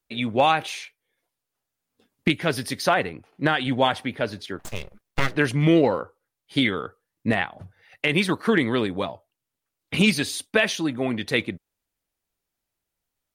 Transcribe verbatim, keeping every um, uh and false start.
you watch because it's exciting, not you watch because it's your team. There's more here now. And he's recruiting really well. He's especially going to take it